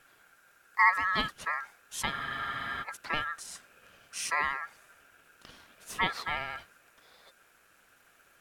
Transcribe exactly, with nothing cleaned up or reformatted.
The nature, scene of plants, soil, fresh air,